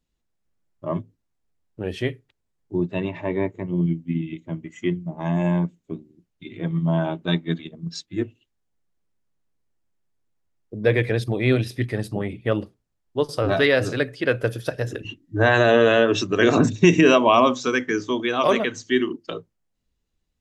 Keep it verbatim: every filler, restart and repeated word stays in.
تمام. ماشي. وتاني حاجة كانوا بي... كان بيشيل معاه في ال- يا إما داجر يا إما سبير. الدجا كان اسمه ايه والسبير كان اسمه ايه؟ يلا. بص لا هتلاقي لا اسئله كتيره، انت بتفتح لي اسئله. لا لا, لا مش الدرجة دي. أنا ما أعرفش أنا كان اسمه إيه، أنا عارف إن كان اقول سبير وبتاع.